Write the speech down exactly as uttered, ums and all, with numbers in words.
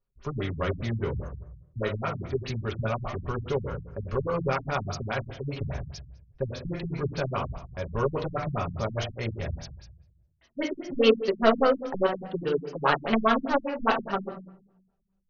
free right to your door. Right now, fifteen percent off your first order at Vrbo dot com slash A C A S T. That's fifteen percent off at Vrbo dot com slash A C A S T. This is Dave, the co-host of What's to Do Squad, and I want to talk about